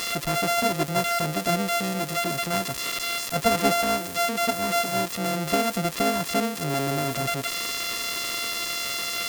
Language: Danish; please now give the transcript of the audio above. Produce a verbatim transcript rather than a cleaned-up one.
at der er forfærdeligt nok, som det der helt færdigt, det bliver klaret. Og der er det så, det kan også være, at man hjælper det bedre til, end man er i